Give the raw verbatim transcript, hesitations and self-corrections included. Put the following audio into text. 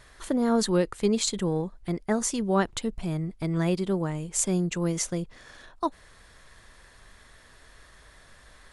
Half an hour's work finished it all, and Elsie wiped her pen and laid it away, saying joyously, "Oh,